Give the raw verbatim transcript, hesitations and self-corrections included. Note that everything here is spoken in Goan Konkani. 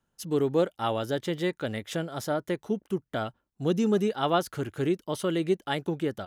त्याच बरोबर आवाजाचें जें कनॅक्शन आसा तें खूब तुट्टा, मदीं मदीं आवाज खरखरीत असो लेगीत आयकूंक येता.